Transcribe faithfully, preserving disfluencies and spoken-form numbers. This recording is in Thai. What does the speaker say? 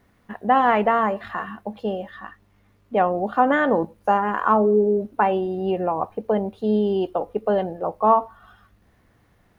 ได้ได้ค่ะโอเคค่ะเดี๋ยวคราวหน้าหนูจะเอาไปยืนรอพี่เปิ้ลที่โต๊ะพี่เปิ้ลแล้วก็